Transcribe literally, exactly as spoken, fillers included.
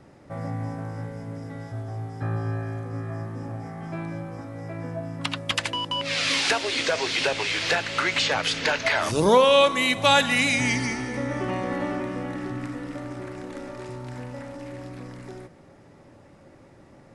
double-u double-u double-u dot greek shops dot com. Δρόμοι παλιοί.